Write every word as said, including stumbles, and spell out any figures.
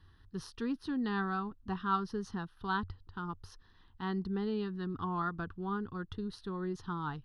The streets are narrow, the houses have flat tops, and many of them are but one or two stories high.